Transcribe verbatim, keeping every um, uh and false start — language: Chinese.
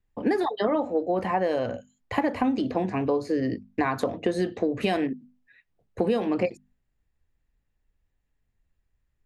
那种牛肉火锅，它的它的汤底通常都是哪种？就是普遍普遍我们可以